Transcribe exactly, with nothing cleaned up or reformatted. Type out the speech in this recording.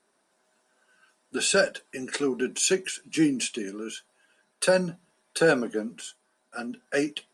The set included six Genestealers, ten Termagants, and eight